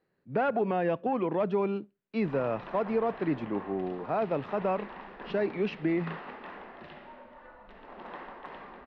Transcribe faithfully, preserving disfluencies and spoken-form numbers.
باب ما يقول الرجل إذا خضرت رجله. هذا الخدر شيء يشبه